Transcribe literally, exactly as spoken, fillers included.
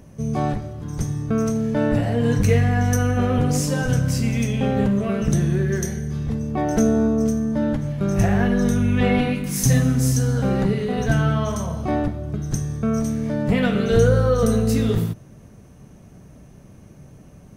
Elegant solitude and wonder, how to make sense of it all, and I'm loving to